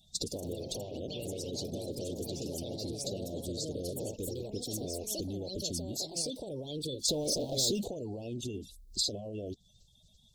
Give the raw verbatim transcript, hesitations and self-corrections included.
Stefania Rotana, generals of Malaga, the different technologies that are opening the new opportunities. I see quite a range of. So I, I see quite a range of scenarios.